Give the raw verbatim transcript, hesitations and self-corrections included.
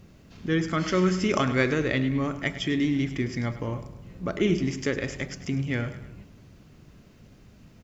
There is controversy on whether the animal actually lived in Singapore, but it is listed as extinct here.